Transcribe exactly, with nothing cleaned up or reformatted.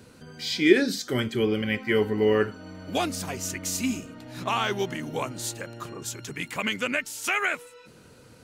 She is going to eliminate the Overlord. Once I succeed, I will be one step closer to becoming the next Seraph!